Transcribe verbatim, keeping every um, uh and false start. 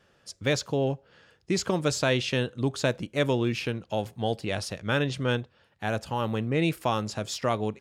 VestCore. This conversation looks at the evolution of multi-asset management at a time when many funds have struggled